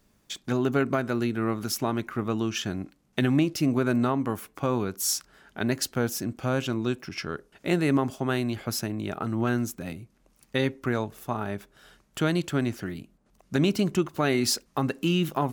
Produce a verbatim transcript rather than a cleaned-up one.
delivered by the leader of the Islamic Revolution, in a meeting with a number of poets and experts in Persian literature in the Imam Khomeini Husseiniya on Wednesday, April fifth, twenty twenty-three. The meeting took place on the eve of